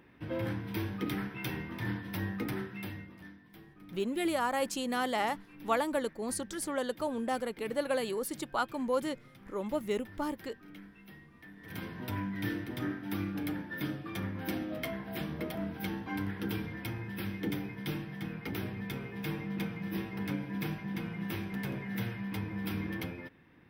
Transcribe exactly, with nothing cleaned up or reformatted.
விண்வெளி ஆராய்ச்சியினால வளங்களுக்கும் சுற்றுச்சூழலுக்கும் உண்டாகிற கெடுதல்களை யோசிச்சு பார்க்கும்போது ரொம்ப வெறுப்பா இருக்கு.